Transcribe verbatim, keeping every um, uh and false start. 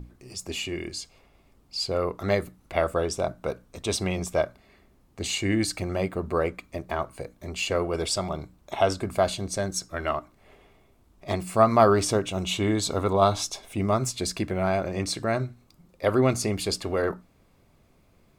is the shoes. So I may have paraphrased that, but it just means that the shoes can make or break an outfit and show whether someone has good fashion sense or not. And from my research on shoes over the last few months, just keeping an eye out on Instagram, everyone seems just to wear